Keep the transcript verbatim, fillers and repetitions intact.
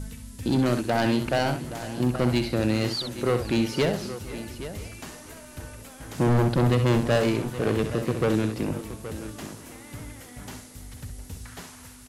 inorgánica en condiciones propicias. Un montón de gente ahí, pero yo creo que fue el último.